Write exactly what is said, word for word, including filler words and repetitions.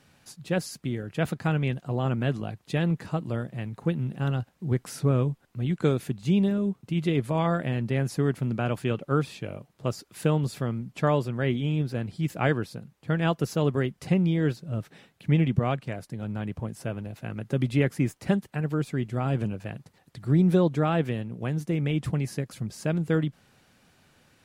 Jeff Spear, Jeff Economy and Alana Medlek, Jen Cutler and Quentin Anna Wixwo, Mayuko Fujino, D J Var, and Dan Seward from the Battlefield Earth show, plus films from Charles and Ray Eames and Heath Iverson. Turn out to celebrate ten years of community broadcasting on ninety point seven F M at W G X C's tenth anniversary drive-in event at the Greenville Drive-In, Wednesday, May twenty-sixth from seven thirty